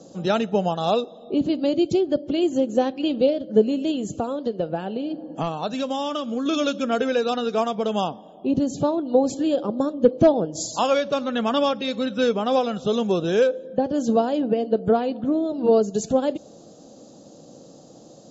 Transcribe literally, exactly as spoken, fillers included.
தியானிப்போமானால், if we meditate the place exactly where the lily is found in the valley, அதிகமான முள்ளுகளுக்கு நடுவிலே தான் அது காணப்படுமா? It is found mostly among the thorns. ஆகவே தான் தன்னை மணவாட்டியை குறித்து மணவாளன் சொல்லும்போது, that is why when the bridegroom was describing